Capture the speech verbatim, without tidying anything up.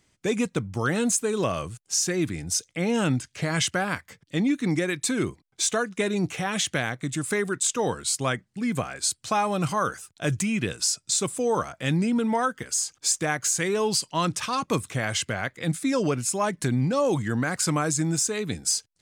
They get the brands they love, savings, and cash back. And you can get it too. Start getting cash back at your favorite stores like Levi's, Plow and Hearth, Adidas, Sephora, and Neiman Marcus. Stack sales on top of cash back and feel what it's like to know you're maximizing the savings.